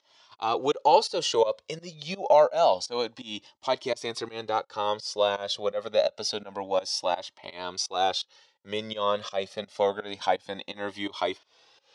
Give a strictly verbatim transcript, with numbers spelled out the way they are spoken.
uh, would also show up in the U R L. So it would be podcastanswerman.com slash whatever the episode number was, slash Pam, slash Mignon hyphen Fogarty hyphen interview hyphen.